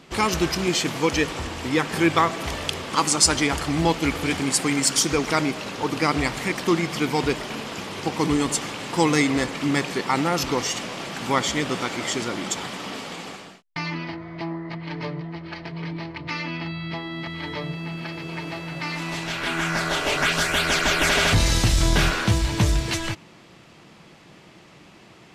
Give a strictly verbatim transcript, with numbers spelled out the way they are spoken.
Każdy czuje się w wodzie jak ryba, a w zasadzie jak motyl, który tymi swoimi skrzydełkami odgarnia hektolitry wody, pokonując kolejne metry, a nasz gość właśnie do takich się zalicza.